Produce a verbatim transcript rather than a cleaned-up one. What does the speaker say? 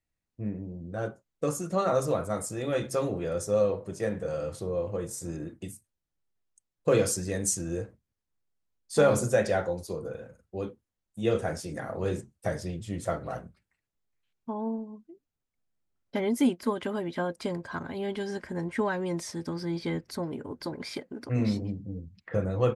嗯嗯，那都是通常都是晚上吃，因为中午有的时候不见得说会吃一会有时间吃。虽然我是在家工作的人，我也有弹性啊，我也弹性去上班。哦，感觉自己做就会比较健康啊，因为就是可能去外面吃都是一些重油重咸的东嗯西。嗯嗯，可能会